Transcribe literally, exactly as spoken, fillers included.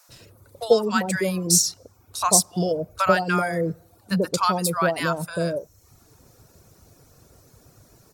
all, all of my, my dreams plus more, but, but I know that the time is right now for